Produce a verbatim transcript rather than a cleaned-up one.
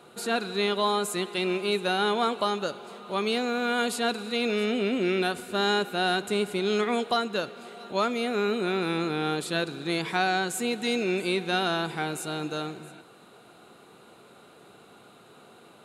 شر غاسق إذا وقب ومن شر النفاثات في العقد ومن شر حاسد إذا حسد.